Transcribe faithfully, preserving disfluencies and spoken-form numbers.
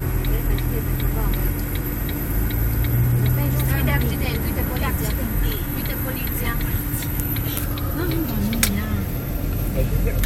Uite poliția. Uite poliția. Mamma mia.